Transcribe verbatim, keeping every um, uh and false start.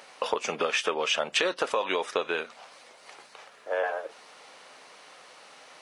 خودشون داشته باشن. چه اتفاقی افتاده؟